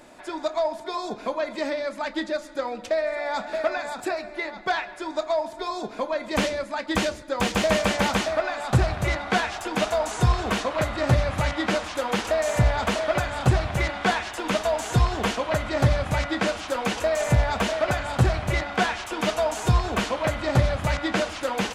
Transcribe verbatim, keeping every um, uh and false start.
To the old school, wave your hands like you just don't care. Let's take it back to the old school, wave your hands like you just don't care. Let's take it back to the old school, wave your hands like you just don't care. Let's take it back to the old school, wave your hands like you just don't care. Let's take it back to the old school, wave your hands like you just don't